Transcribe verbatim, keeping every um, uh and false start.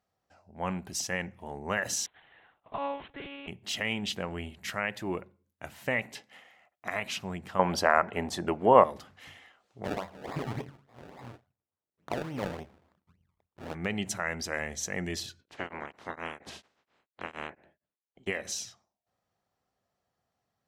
one percent or less of the change that we try to affect actually comes out into the world. Many times I say this to my clients that yes,